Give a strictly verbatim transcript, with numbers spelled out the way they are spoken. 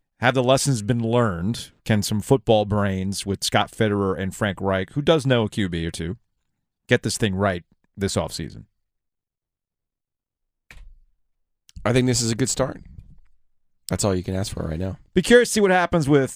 Have the lessons been learned? Can some football brains with Scott Fitterer and Frank Reich, who does know a Q B or two, get this thing right this offseason? I think this is a good start. That's all you can ask for right now. Be curious to see what happens with